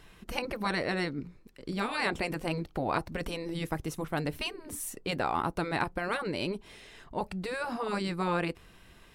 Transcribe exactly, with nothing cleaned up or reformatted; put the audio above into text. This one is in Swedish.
tänker på det, eller jag har egentligen inte tänkt på att Blutin ju faktiskt fortfarande finns idag, att de är up and running. Och du har ju varit